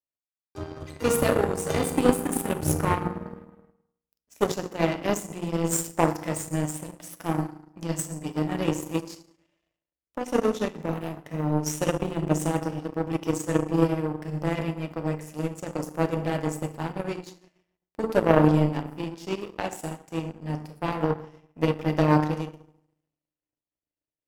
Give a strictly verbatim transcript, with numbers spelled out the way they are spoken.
Vi ste uz S B S na srpskom. Slušate S B S podcast na srpskom. Ja sam Biljana Ristić. Posle dužeg boravka u Srbiji, ambasador Republike Srbije u Kamberi, njegova ekscelencija gospodin Rade Stefanović, putovao je na Fidži, a zatim na Tuvalu, gde je predao akredit.